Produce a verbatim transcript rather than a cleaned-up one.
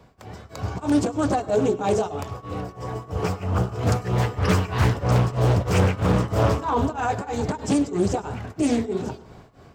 他们全部在等你拍照。那我们再来看一看清楚一下第一名。